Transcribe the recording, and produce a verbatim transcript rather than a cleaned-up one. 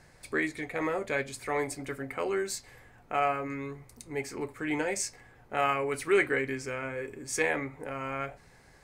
spray is going to come out. I just throw in some different colors, um, makes it look pretty nice. Uh, what's really great is uh, Sam uh,